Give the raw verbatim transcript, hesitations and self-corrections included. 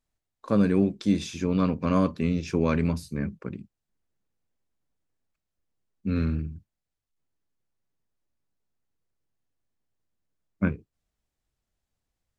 かなり大きい市場なのかなっていう印象はありますね、やっぱり。うん。はい。